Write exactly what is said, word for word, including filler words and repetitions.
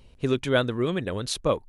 He looked around the room and no one spoke.